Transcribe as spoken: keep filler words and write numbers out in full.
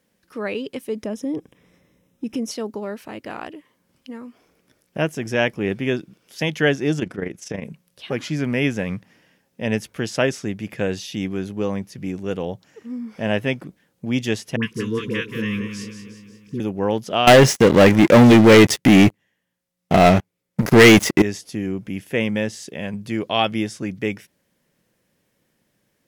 great. If it doesn't, you can still glorify God, you know? That's exactly it, because Saint Therese is a great saint. Yeah. Like, she's amazing, and it's precisely because she was willing to be little. Mm. And I think we just tend to look at things through the world's eyes, that, like, the only way to be uh, great is to be famous and do obviously big things.